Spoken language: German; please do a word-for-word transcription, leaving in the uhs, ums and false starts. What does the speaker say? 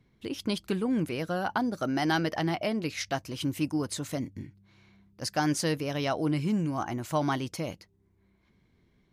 Licht nicht gelungen wäre, andere Männer mit einer ähnlich stattlichen Figur zu finden. Das Ganze wäre ja ohnehin nur eine Formalität.